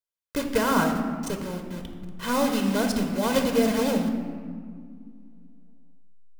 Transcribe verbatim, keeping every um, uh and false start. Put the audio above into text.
"Good God," said Northwood, "how he must have wanted to get home!"